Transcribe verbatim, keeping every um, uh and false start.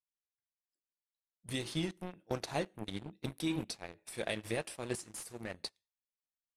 Wir hielten und halten ihn, im Gegenteil, für ein wertvolles Instrument.